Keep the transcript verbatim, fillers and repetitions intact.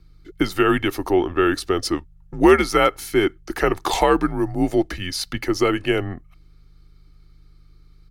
is very difficult and very expensive. Where does that fit, the kind of carbon removal piece? Because that, again,